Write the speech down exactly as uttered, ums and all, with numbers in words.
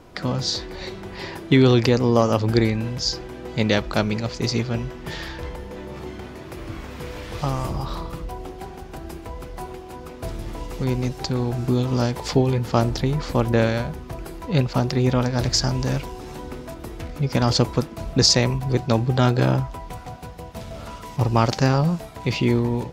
because you will get a lot of greens in the upcoming of this event. Uh, we need to build like full infantry for the infantry hero like Alexander. You can also put the same with Nobunaga or Martel if you